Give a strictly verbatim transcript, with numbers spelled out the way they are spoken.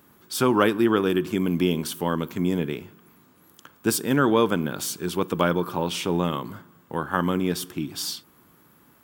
So rightly related human beings form a community. This interwovenness is what the Bible calls shalom, or harmonious peace.